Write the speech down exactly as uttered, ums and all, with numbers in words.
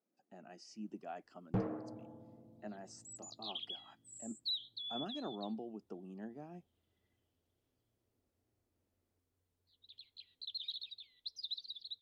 and I see the guy coming towards me. And I thought, oh, God, am, am I going to rumble with the wiener guy?